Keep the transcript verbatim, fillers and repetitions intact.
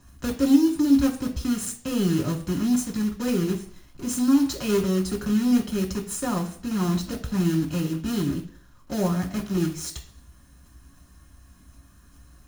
that the movement of the piece A of the incident wave is not able to communicate itself beyond the plane A B, or at least